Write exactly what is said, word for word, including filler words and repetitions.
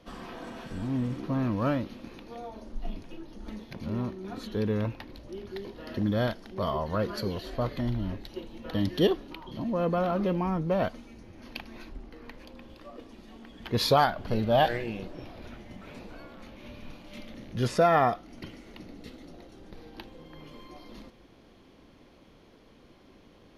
Oh, he's playing right. Oh, stay there. Give me that. Oh, right to his fucking hand. Thank you. Don't worry about it. I'll get mine back. Good shot. Play that. Just out.